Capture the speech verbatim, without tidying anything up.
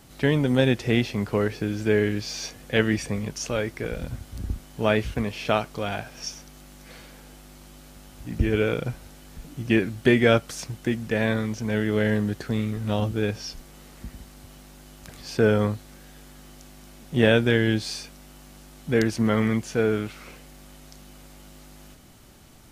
During the meditation courses, there's everything. It's like a life in a shot glass. You get a, you get big ups, big downs, and everywhere in between, and all this. So, yeah, there's there's moments of